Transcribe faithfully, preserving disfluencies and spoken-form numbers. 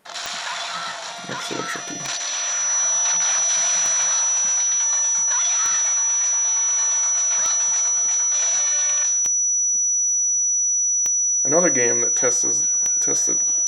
Merci lepszy kij. Another game that tests tests the